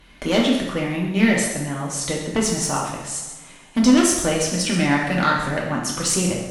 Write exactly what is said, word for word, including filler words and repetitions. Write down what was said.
At the edge of the clearing, nearest the mills, stood the business office, and to this place Mister Merrick and Arthur at once proceeded.